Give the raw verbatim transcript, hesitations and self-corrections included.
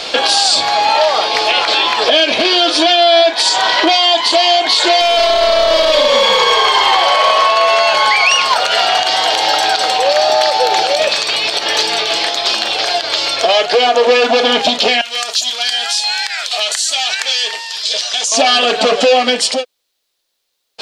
And here's Lance, Lance Armstrong! Uh, grab a word with him if you can, Welchie Lance. A solid, a solid performance.